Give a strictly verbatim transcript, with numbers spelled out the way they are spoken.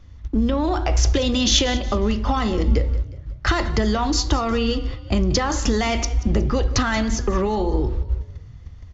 No explanation required. Cut the long story and just let the good times roll.